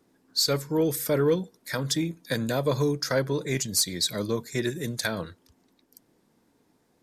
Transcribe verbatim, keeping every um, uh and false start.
Several federal, county, and Navajo tribal agencies are located in town.